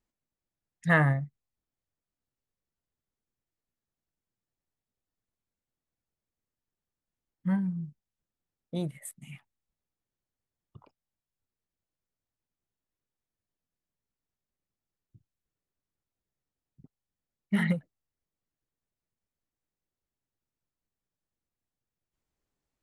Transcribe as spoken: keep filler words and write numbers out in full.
はい。うん。いいですね。はい。